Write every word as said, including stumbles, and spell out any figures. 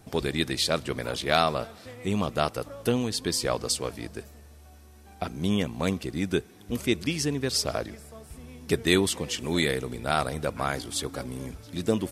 poderia deixar de homenageá-la em uma data tão especial da sua vida. A minha mãe querida, um feliz aniversário. Que Deus continue a iluminar ainda mais o seu caminho, lhe dando